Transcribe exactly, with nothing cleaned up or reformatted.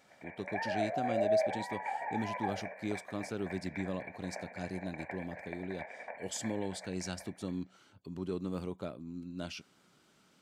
útokov, čiže je tam aj nebezpečenstvo. Vieme, že tú vašu kyjevskú kanceláriu vedie bývalá ukrajinská kariérna diplomatka Julia Osmolovská, je zástupcom, bude od nového roka náš